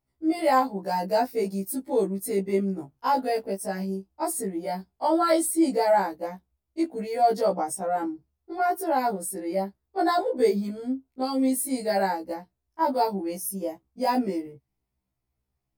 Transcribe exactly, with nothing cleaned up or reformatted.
mmiri ahụ ga-agafe gị tupu o rute ebe m nọ. Agụ ekwetaghị. Ọ sịrị ya, ọnwa isii gara aga i kwuru ihe ọjọọ gbasara m. Nwa atụrụ ahụ sịrị ya, mana amụbeghị m n'ọnwa isii gara aga. Agụ ahụ wee sị ya, ya mere